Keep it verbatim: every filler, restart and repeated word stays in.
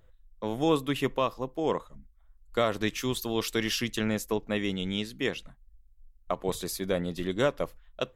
В воздухе пахло порохом. Каждый чувствовал, что решительное столкновение неизбежно. А после свидания делегатов от